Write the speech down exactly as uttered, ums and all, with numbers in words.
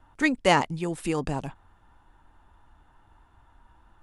Drink that and you'll feel better.